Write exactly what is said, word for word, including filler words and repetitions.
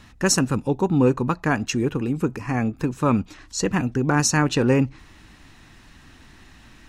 Các sản phẩm ô cốp mới của Bắc Kạn chủ yếu thuộc lĩnh vực hàng thực phẩm, xếp hạng từ ba sao trở lên.